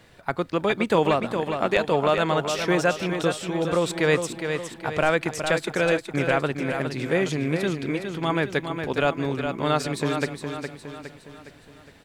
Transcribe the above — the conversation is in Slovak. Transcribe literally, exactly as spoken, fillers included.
Ako, lebo my to ovládame, a ja to ovládam, ale čo je za tým, to sú obrovské veci. A práve keď si častokrát mi vraveli tí mechanici, že vieš, my tu máme takú podradnú, ona si myslí, že tak...